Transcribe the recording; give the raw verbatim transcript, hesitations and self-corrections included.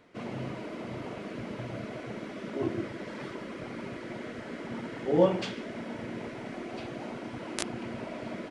bốn